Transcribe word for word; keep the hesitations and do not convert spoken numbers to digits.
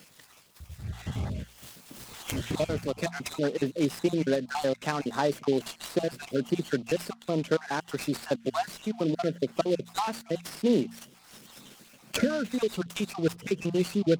Clarksville County is a senior at Dyer County High School. She says her teacher disciplined her after she said, "Bless you," when one of her fellow classmates sneezed. Terror feels her teacher was taking issue with